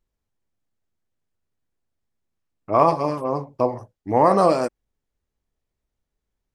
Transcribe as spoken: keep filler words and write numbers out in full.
اه اه اه طبعا، ما هو انا